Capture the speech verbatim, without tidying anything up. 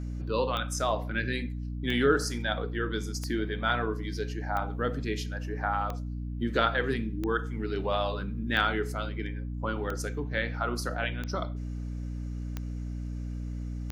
build on itself. And I think, you know, you're seeing that with your business too, the amount of reviews that you have, the reputation that you have, you've got everything working really well. And now you're finally getting to the point where it's like, okay, how do we start adding in a truck?